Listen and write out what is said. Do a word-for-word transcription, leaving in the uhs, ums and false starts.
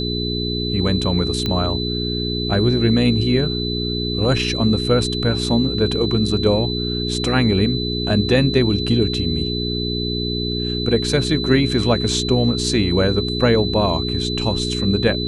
He went on with a smile. "I will remain here, rush on the first person that opens the door, strangle him, and then they will guillotine me. But excessive grief is like a storm at sea where the frail bark is tossed from the depths